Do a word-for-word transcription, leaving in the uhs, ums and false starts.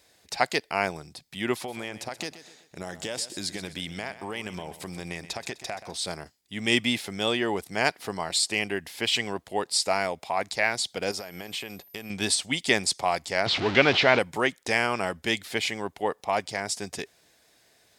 Nantucket Island, beautiful Nantucket, and our guest is going to be Matt Rainamo from the Nantucket Tackle Center. You may be familiar with Matt from our standard fishing report style podcast, but as I mentioned in this weekend's podcast, we're going to try to break down our big fishing report podcast into